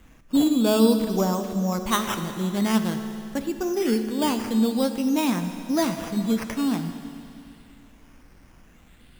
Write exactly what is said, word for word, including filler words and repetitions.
He loathed wealth more passionately than ever, but he believed less in the working man, less in his kind.